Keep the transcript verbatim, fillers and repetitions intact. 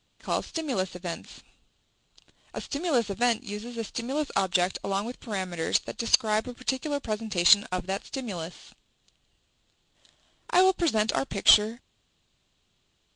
called stimulus events. A stimulus event uses a stimulus object along with parameters that describe a particular presentation of that stimulus. I will present our picture